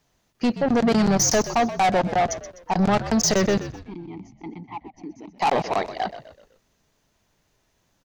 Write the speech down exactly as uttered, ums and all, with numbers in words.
People living in the so-called Bible Belt have more conservative opinions than inhabitants of California.